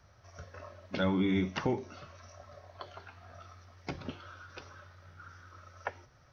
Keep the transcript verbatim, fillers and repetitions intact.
Then we put